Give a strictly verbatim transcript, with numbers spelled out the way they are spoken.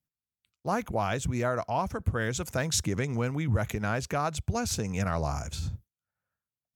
Likewise, we are to offer prayers of thanksgiving when we recognize God's blessing in our lives.